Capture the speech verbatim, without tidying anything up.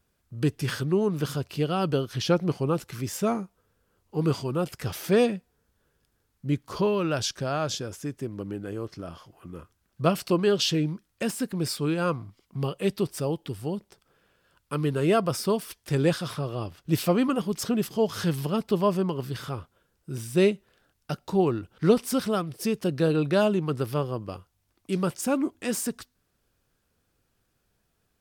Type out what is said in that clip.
בתכנון וחקירה ברכישת מכונת כביסה, או מכונת קפה, מכל ההשקעה שעשיתם במניות לאחרונה. באפט אומר שאם עסק מסוים מראה תוצאות טובות, המניה בסוף תלך אחריו. לפעמים אנחנו צריכים לבחור חברה טובה ומרוויחה. זה הכל. לא צריך להמציא את הגלגל עם הדבר הבא. אם מצאנו עסק